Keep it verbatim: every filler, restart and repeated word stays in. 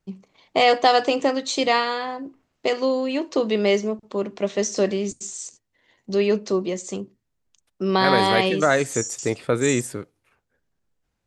É, eu tava tentando tirar pelo YouTube mesmo, por professores do YouTube, assim. É, mas vai que vai, você você tem Mas que fazer isso.